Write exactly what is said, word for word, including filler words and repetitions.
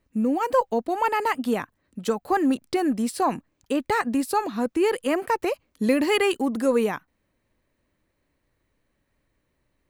ᱱᱚᱶᱟ ᱫᱚ ᱚᱯᱚᱢᱟᱱ ᱟᱱᱟᱜ ᱜᱮᱭᱟ ᱡᱚᱠᱷᱚᱱ ᱢᱤᱫᱴᱟᱝ ᱫᱤᱥᱚᱢ ᱮᱴᱟᱜ ᱫᱤᱥᱚᱢ ᱦᱟᱹᱛᱭᱟᱹᱨ ᱮᱢ ᱠᱟᱛᱮ ᱞᱟᱹᱲᱦᱟᱹᱭ ᱨᱮᱭ ᱩᱫᱽᱜᱟᱹᱣ ᱮᱭᱟ ᱾